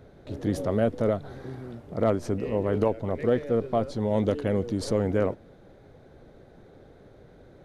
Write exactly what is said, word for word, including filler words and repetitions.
trista metara, radi se ovaj, dopuna projekta, pa ćemo onda krenuti s ovim delom.